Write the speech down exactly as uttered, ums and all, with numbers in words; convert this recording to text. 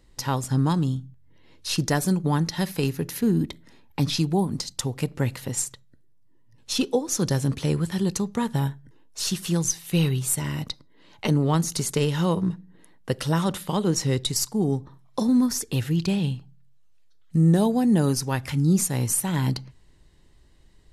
tells her mummy she doesn't want her favorite food and she won't talk at breakfast. She also doesn't play with her little brother. She feels very sad and wants to stay home. The cloud follows her to school almost every day. No one knows why Khanyisa is sad.